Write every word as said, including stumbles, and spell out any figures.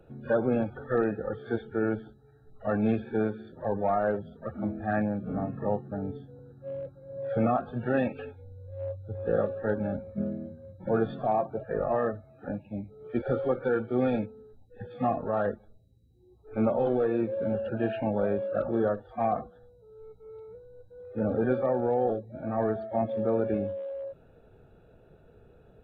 that we encourage our sisters, our nieces, our wives, our companions, and our girlfriends to not to drink if they are pregnant, or to stop if they are drinking, because what they're doing, it's not right. In the old ways and the traditional ways that we are taught, you know, it is our role and our responsibility